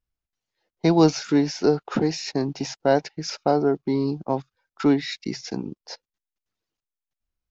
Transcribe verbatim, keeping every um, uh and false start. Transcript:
He was raised a Christian despite his father being of Jewish descent.